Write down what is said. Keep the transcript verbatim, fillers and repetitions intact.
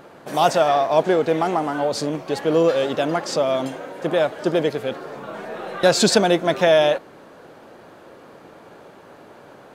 Meget til at opleve. Det er mange, mange, mange år siden, de har spillet i Danmark, så det bliver, det bliver virkelig fedt. Jeg synes simpelthen ikke, man kan